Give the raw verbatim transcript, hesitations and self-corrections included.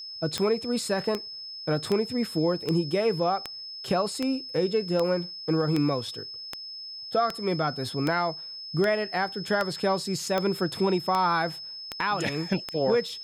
a twenty-three second, and a twenty-three fourth, and he gave up Kelsey, A J Dillon, and Raheem Mostert. Talk to me about this one. Now, granted, after Travis Kelce's seven for twenty-five outing, which